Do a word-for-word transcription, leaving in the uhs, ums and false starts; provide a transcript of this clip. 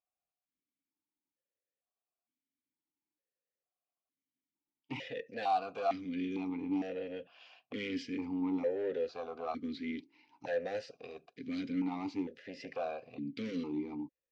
No, no te vas a morir de hambre, nada, es, es un buen laburo, o sea, lo que vas a conseguir. Además, eh, vas a tener una base física en todo, digamos.